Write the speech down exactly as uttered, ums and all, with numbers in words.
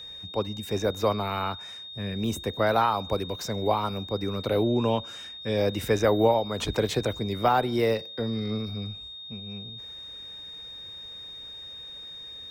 un po' di difese a zona eh, miste qua e là, un po' di box and one, un po' di uno tre uno, eh, difese a uomo, eccetera, eccetera, quindi varie... Um, um,